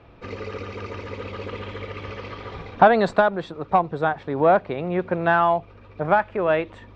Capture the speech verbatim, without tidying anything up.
Having established that the pump is actually working, you can now evacuate